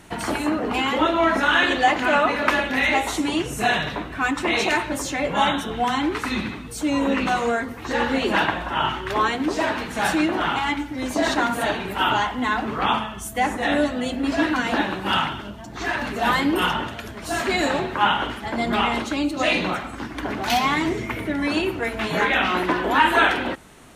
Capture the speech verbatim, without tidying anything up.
Two and one more time. Let go. Catch me. Contra check with straight legs. One, two, lower, three. One, two, and three's a shasa. You flatten out. Step through and leave me behind. One, two, and then we're going to change weight. And three. Bring me up on one.